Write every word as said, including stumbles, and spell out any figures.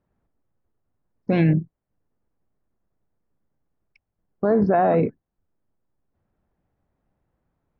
Sim, pois é.